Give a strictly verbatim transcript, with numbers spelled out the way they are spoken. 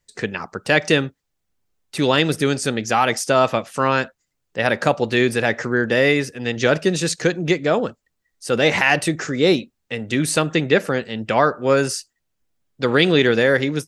could not protect him. Tulane was doing some exotic stuff up front. They had a couple dudes that had career days, and then Judkins just couldn't get going. So they had to create and do something different, and Dart was the ringleader there. He was